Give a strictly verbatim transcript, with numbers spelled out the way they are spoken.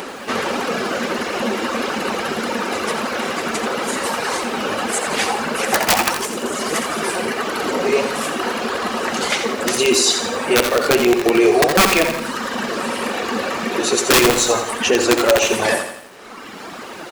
Здесь я проходил более глубоким, то есть остается часть закрашенная.